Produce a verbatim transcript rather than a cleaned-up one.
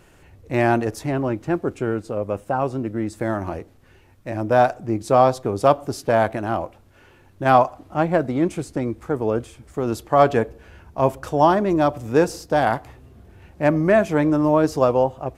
and it's handling temperatures of one thousand degrees Fahrenheit. And that the exhaust goes up the stack and out. Now, I had the interesting privilege for this project of climbing up this stack and measuring the noise level up